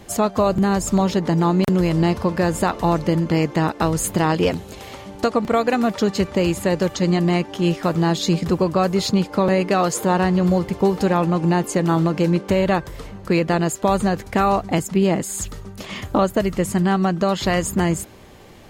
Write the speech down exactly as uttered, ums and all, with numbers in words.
Svako od nas može da nominuje nekoga za orden reda Australije. Tokom programa čućete i svedočenja nekih od naših dugogodišnjih kolega o stvaranju multikulturalnog nacionalnog emitera koji je danas poznat kao S B S. Ostanite sa nama do šesnaest.